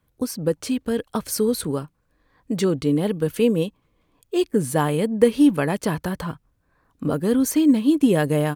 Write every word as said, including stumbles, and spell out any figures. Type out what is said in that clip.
اس بچے پر افسوس ہوا جو ڈنر بفے میں ایک زائد دہی وڈا چاہتا تھا مگر اسے نہیں دیا گیا۔